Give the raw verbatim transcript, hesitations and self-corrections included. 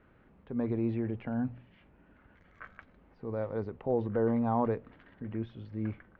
to make it easier to turn. So that as it pulls the bearing out, it reduces the